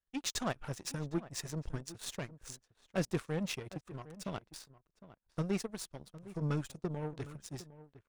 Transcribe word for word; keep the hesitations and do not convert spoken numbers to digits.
Each type has its own weaknesses and points of strength, as differentiated from other types, and these are responsible for most of the moral differences